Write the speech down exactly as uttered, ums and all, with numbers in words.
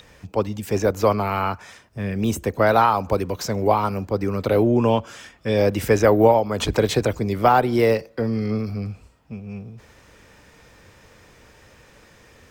un po' di difese a zona eh, miste qua e là, un po' di box and one, un po' di uno tre uno, eh, difese a uomo, eccetera eccetera, quindi varie um, um,